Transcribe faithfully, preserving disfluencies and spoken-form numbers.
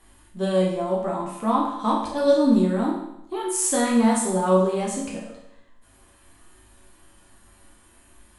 The yellow-brown frog hopped a little nearer and sang as loudly as he could.